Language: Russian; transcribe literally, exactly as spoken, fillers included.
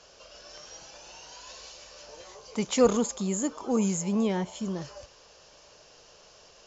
ты че русский язык ой извини афина